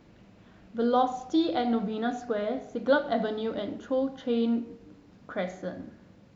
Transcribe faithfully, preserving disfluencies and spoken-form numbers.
Velocity at Novena Square Siglap Avenue and Cochrane Crescent